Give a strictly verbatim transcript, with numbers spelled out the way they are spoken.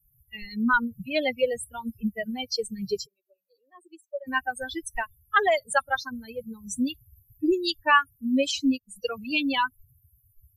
Mam wiele, wiele stron w internecie, znajdziecie mnie po imieniu i nazwisku Renata Zarzycka, ale zapraszam na jedną z nich, klinika myślnik zdrowienia